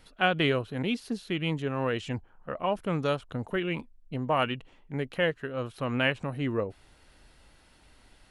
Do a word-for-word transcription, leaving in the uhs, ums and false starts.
ideals in each succeeding generation are often thus concretely embodied in the character of some national hero.